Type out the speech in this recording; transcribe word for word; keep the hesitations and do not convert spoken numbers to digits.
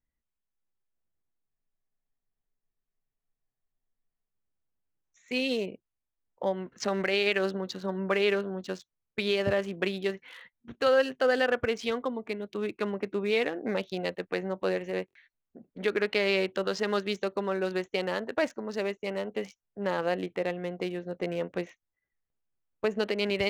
Sí, hom sombreros, muchos sombreros, muchos piedras y brillos, todo el toda la represión como que no tuvi como que tuvieron, imagínate, pues, no poderse yo creo que todos hemos visto cómo los vestían antes, pues, cómo se vestían antes, nada, literalmente ellos no tenían, pues pues, no tenían iden